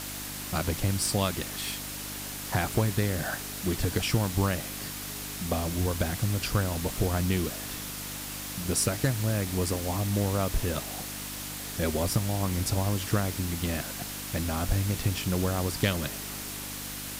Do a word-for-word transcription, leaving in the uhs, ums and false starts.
I became sluggish. Halfway there, we took a short break, but we were back on the trail before I knew it. The second leg was a lot more uphill. It wasn't long until I was dragging again and not paying attention to where I was going.